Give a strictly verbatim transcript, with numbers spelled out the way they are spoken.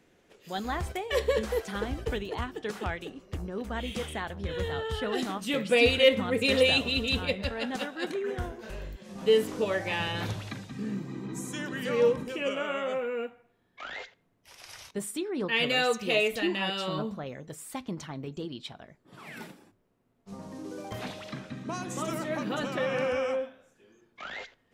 One last thing. It's time for the after party. Nobody gets out of here without showing off their secret monster really? Self. Time for another reveal. This poor guy. Serial killer. The serial killer I know, steals Case, two I hearts know. From a player the second time they date each other. Monster, Monster Hunter. Hunter.